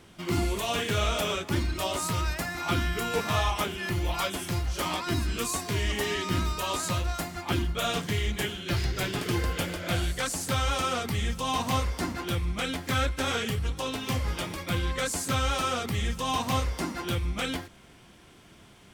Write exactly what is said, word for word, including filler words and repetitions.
علوا رايات الناصر، علوها علوا علوا، شعب فلسطين انتصر عالباغين اللي احتلوا. لما القسامي ظهر، لما الكتايب طلوا، لما القسامي ظهر، لما